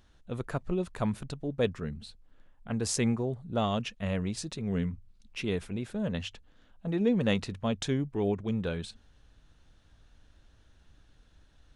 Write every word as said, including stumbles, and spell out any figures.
of a couple of comfortable bedrooms, and a single, large, airy sitting room, cheerfully furnished, and illuminated by two broad windows.